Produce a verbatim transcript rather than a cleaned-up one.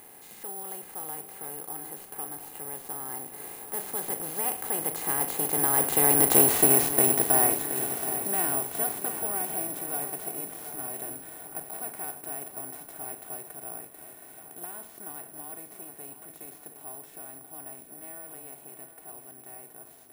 surely followed through on his promise to resign. This was exactly the charge he denied during the G C S B debate. Now, just before I hand you over to Ed Snowden, a quick update on Te Tai Tokerau. Last night, Māori T V produced a poll showing Hone narrowly ahead of Kelvin Davis.